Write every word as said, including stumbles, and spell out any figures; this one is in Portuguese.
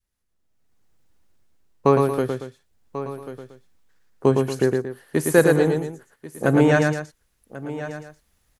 Pois, pois, pois, pois, pois, pois, percebo. Eu, sinceramente, a mim acho, a mim acho.